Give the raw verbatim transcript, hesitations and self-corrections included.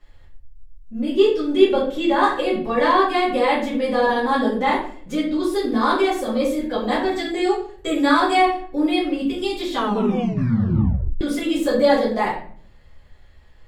मिगी तुं'दी बक्खी दा एह् बड़ा गै गैर जिम्मेदाराना लगदा ऐ जे तुस ना गै समें सिर कम्मै पर जंदे ओ ते ना गै उ'नें मीटिंगें च शामल तुसें गी सद्देआ जंदा ऐ।